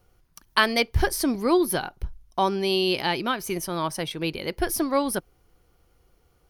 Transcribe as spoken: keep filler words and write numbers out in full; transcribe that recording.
And they'd put some rules up on the, uh, you might have seen this on our social media. They put some rules up